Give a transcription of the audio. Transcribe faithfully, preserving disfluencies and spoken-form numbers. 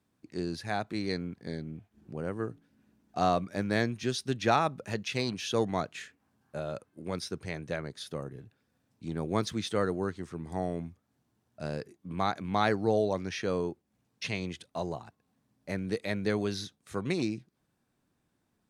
is happy and and whatever. Um, and then just the job had changed so much uh, once the pandemic started. You know, once we started working from home, uh, my my role on the show changed a lot, and the, and there was for me